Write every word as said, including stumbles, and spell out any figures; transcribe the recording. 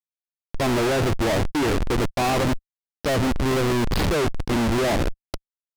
from the reservoir here to the bottom doesn't really soak in water.